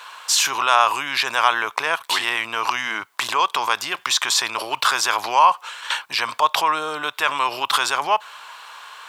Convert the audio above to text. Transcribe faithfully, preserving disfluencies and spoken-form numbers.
sur la rue Général Leclerc, qui oui. est une rue pilote, on va dire, puisque c'est une route réservoir. J'aime pas trop le, le terme route réservoir.